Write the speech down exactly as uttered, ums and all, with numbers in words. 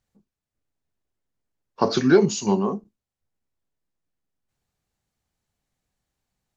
Hatırlıyor musun onu?